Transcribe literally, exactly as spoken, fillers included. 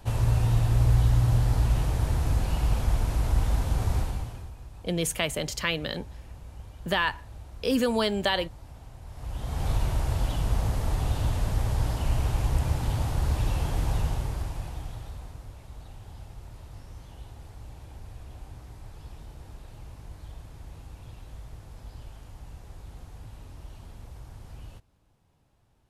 in this case entertainment, that even when that